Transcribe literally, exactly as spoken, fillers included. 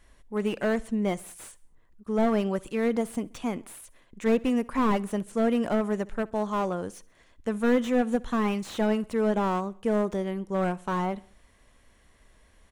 were the earth mists, glowing with iridescent tints, draping the crags and floating over the purple hollows, the verdure of the pines showing through it all, gilded and glorified.